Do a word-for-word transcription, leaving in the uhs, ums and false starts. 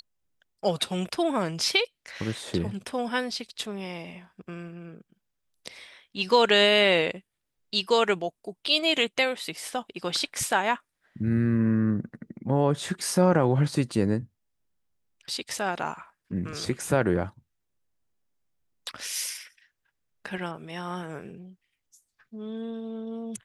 어, 정통 한식? 그렇지. 정통 한식 중에, 음, 이거를, 이거를 먹고 끼니를 때울 수 있어? 이거 식사야? 음, 뭐, 식사라고 할 수 있지, 얘는. 식사라. 음, 음, 식사류야. 그러면, 음,